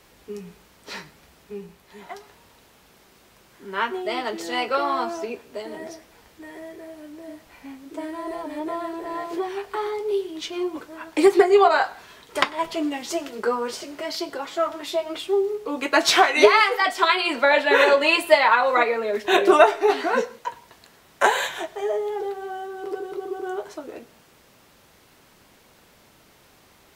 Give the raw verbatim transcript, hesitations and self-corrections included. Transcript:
Not then I'm just gonna see then. I need you. It's many what? Sing, sing, go, sing, sing, go, sing, sing, sing. We'll get that Chinese. Yes, that Chinese version. Release it. I will write your lyrics for you. So good.